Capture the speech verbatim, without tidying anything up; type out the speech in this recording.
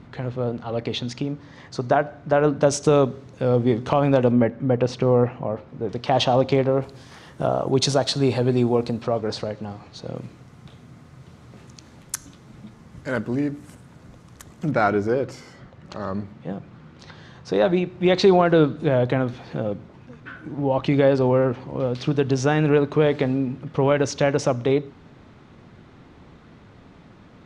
kind of an allocation scheme. So that that that's the uh, we're calling that a met meta store or the, the cache allocator, uh, which is actually heavily work in progress right now. So. And I believe that is it. Um, yeah. So yeah, we we actually wanted to uh, kind of uh, walk you guys over uh, through the design real quick and provide a status update.